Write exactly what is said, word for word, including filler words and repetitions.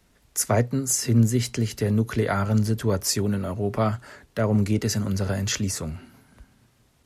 Zweitens hinsichtlich der nuklearen Situation in Europa, darum geht es in unserer Entschließung.